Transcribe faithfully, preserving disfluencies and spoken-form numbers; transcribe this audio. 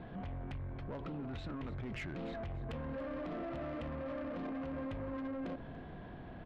Welcome to the Sound of Pictures.